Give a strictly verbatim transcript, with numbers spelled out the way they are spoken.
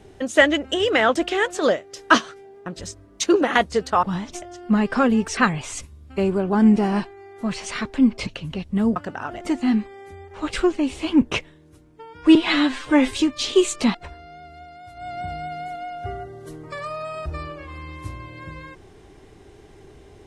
and send an email to cancel it. Oh, I'm just too mad to talk. What? My colleagues, Harris. They will wonder what has happened. I can get no talk about it to them. What will they think? We have refugees to...